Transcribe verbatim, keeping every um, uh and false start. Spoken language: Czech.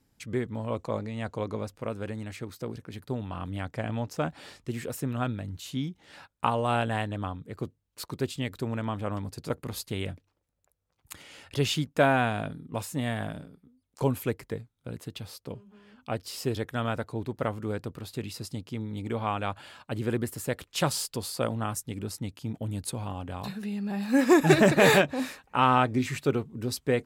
by mohlo kolegyně a kolegové z porad vedení našeho ústavu řekli, že k tomu mám nějaké emoce, teď už asi mnohem menší, ale ne, nemám. Jako skutečně k tomu nemám žádnou emoci, to tak prostě je. Řešíte vlastně konflikty velice často. Mm-hmm. Ať si řekneme takovou tu pravdu, je to prostě, když se s někým někdo hádá. A divili byste se, jak často se u nás někdo s někým o něco hádá. Víme. A když už to do, dospěje